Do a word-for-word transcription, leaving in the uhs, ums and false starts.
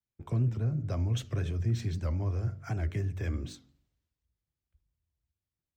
en contra de molts prejudicis de moda en aquell temps.